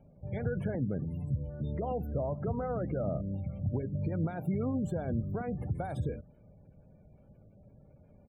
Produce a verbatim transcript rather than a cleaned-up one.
entertainment, Golf Talk America, with Tim Matthews and Frank Bassett.